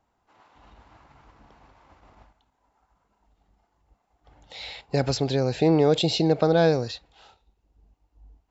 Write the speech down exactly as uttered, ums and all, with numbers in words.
Я посмотрела фильм, мне очень сильно понравилось.